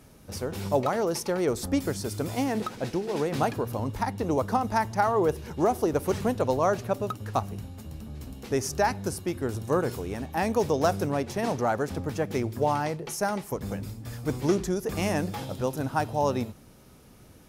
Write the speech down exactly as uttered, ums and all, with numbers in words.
A wireless stereo speaker system, and a dual-array microphone packed into a compact tower with roughly the footprint of a large cup of coffee. They stacked the speakers vertically and angled the left and right channel drivers to project a wide sound footprint. With Bluetooth and a built-in high-quality